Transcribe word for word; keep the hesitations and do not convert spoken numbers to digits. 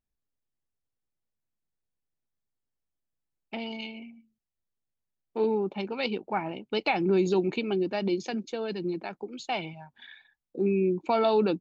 Ê, ừ, thấy có vẻ hiệu quả đấy. Với cả người dùng khi mà người ta đến sân chơi thì người ta cũng sẽ ừm, follow được